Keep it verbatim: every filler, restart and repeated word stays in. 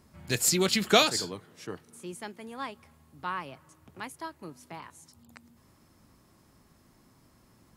Let's see what you've got. Take a look. Sure. See something you like, buy it. My stock moves fast.